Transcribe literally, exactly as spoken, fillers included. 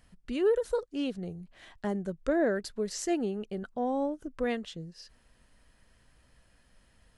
beautiful evening, and the birds were singing in all the branches.